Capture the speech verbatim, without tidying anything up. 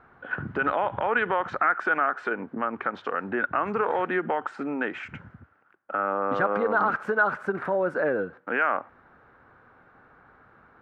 Den Audiobox achtzehn achtzehn, man kann steuern. Den andere Audioboxen nicht. Ähm, ich habe hier eine achtzehn achtzehn V S L. Ja.